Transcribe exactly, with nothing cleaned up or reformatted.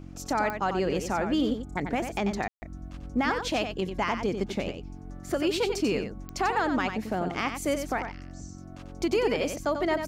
Start Audio S R V and press Enter. Now check if that did the trick. Solution two. Turn on microphone access for apps. To do this, open up